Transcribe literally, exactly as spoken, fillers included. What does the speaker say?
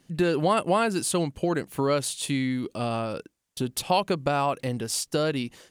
do, why why is it so important for us to uh, to talk about and to study